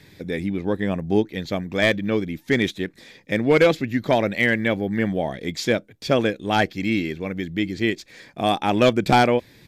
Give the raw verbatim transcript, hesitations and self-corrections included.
that he was working on a book, and so I'm glad to know that he finished it. And what else would you call an Aaron Neville memoir except Tell It Like It Is, one of his biggest hits? Uh, I love the title.